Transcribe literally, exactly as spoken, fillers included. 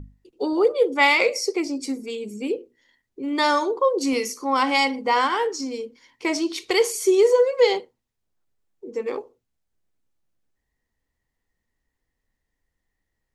O universo que a gente vive não condiz com a realidade que a gente precisa viver, entendeu?